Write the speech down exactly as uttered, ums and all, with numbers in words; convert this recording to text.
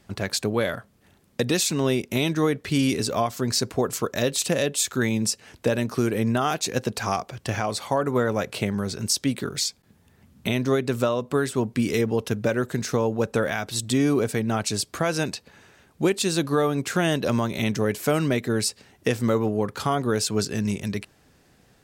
context-aware. Additionally, Android P is offering support for edge-to-edge screens that include a notch at the top to house hardware like cameras and speakers. Android developers will be able to better control what their apps do if a notch is present, which is a growing trend among Android phone makers if Mobile World Congress was any indication.